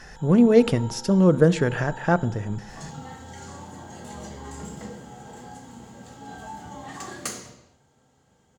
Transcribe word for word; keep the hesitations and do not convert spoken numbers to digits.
When he awakened, still no adventure had ha- happened to him.